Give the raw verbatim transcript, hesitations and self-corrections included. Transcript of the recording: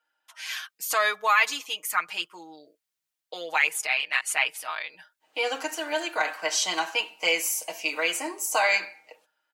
So why do you think some people always stay in that safe zone? Yeah, look, it's a really great question. I think there's a few reasons. So